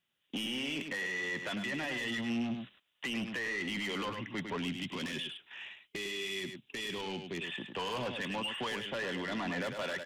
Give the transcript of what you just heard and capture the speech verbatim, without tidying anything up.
y eh, también ahí hay un tinte ideológico y político en eso. Eh, pero pues todos hacemos fuerza de alguna manera para